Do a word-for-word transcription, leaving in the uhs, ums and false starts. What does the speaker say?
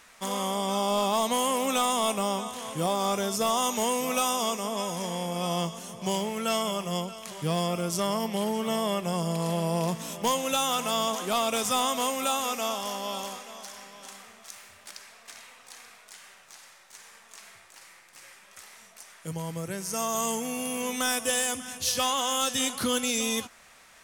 مولانا یا رضا مولانا مولانا یا رضا مولانا مولانا یا رضا مولانا امام رضا اومده شادی کنید